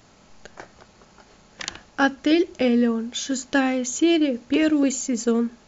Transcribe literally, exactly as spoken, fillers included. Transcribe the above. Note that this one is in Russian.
отель элеон шестая серия первый сезон